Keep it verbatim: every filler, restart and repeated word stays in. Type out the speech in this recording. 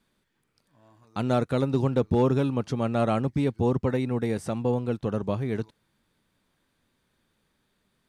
அன்னார் கலந்து கொண்ட போர்கள் மற்றும் அன்னார் அனுப்பிய போர்ப்படையினுடைய சம்பவங்கள் தொடர்பாக எடுத்து